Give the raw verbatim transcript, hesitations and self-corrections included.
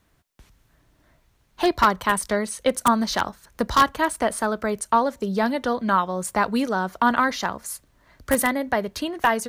Hey podcasters, it's On the Shelf, the podcast that celebrates all of the young adult novels that we love on our shelves. Presented by the Teen Advisor